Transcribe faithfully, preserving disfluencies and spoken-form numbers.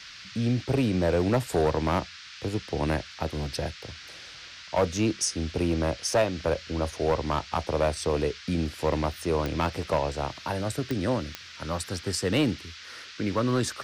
imprimere una forma presuppone ad un oggetto. Oggi si imprime sempre una forma attraverso le informazioni, ma a che cosa? Alle nostre opinioni, alle nostre stesse menti. Quindi quando noi